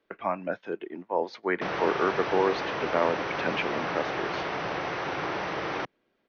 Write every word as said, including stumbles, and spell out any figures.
pond method involves waiting for herbivores to devour the potential infestors.